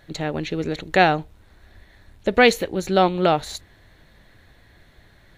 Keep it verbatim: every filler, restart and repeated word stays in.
her when she was a little girl. The bracelet was long lost.